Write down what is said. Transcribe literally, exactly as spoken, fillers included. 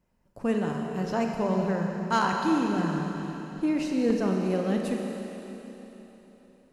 Quilla, as I call her, Aquila. Here she is on the electric